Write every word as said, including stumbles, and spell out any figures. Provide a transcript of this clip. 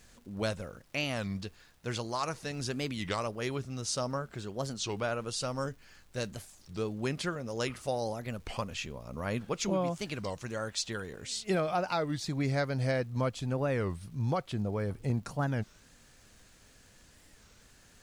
weather. And there's a lot of things that maybe you got away with in the summer because it wasn't so bad of a summer that the, the winter and the late fall are going to punish you on, right? What should well, we be thinking about for our exteriors? You know, obviously we haven't had much in the way of much in the way of inclement